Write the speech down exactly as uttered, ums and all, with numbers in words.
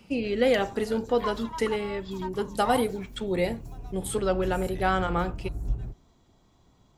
Sì, lei l'ha preso un po' da tutte le, da, da varie culture, non solo da quella americana, ma anche